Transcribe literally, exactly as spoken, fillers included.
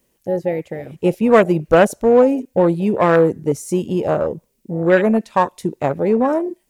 That is very true. If you are the busboy or you are the C E O, we're going to talk to everyone